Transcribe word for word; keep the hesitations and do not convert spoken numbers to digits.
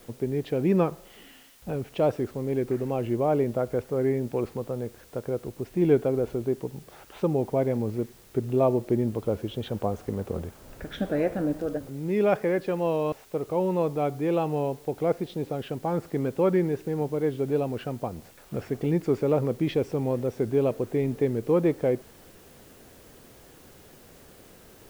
Peneča vina. Včasih smo imeli tudi doma živali in take stvari in pol smo to nek takrat opustili, tako da se zdaj samo ukvarjamo z pridelavo penin po klasični šampanjski metodi. Kakšna pa je ta metoda? Mi lahko rečemo strokovno, da delamo po klasični šampanjski metodi, ne smemo pa reči, da delamo šampanjc. Na steklenico se lahko napiše samo, da se dela po tej in tej metodi, kaj